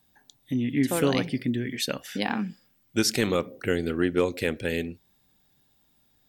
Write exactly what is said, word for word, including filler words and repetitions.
And you, you totally. feel like you can do it yourself. Yeah. This came up during the rebuild campaign.